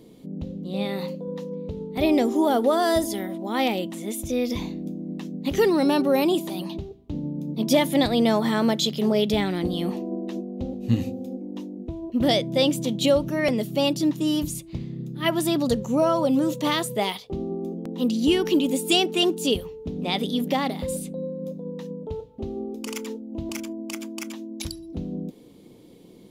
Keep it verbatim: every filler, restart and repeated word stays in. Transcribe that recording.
Yeah, I didn't know who I was or why I existed. I couldn't remember anything. I definitely know how much it can weigh down on you. But thanks to Joker and the Phantom Thieves, I was able to grow and move past that. And you can do the same thing too, now that you've got us.